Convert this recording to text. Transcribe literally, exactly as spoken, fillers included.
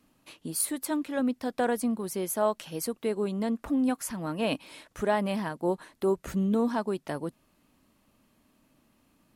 이 수천 킬로미터 떨어진 곳에서 계속되고 있는 폭력 상황에 불안해하고 또 분노하고 있다고